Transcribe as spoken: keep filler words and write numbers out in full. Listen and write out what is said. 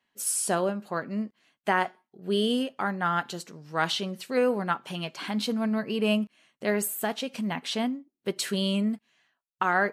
It's so important that we are not just rushing through. We're not paying attention when we're eating. There is such a connection between our